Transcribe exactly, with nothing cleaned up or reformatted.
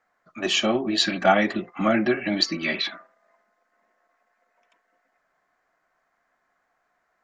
The show is retitled "Murder Investigation".